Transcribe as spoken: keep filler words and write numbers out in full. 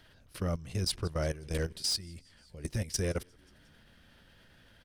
from his provider there to see what he thinks. They had a